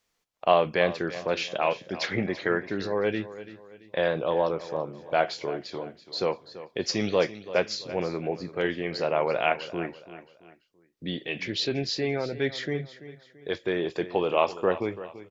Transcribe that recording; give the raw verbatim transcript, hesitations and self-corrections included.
uh, banter fleshed out between the characters already, and a lot of um, backstory to them. So it seems like that's one of the multiplayer games that I would actually be interested in seeing on a big screen if they if they pulled it off correctly.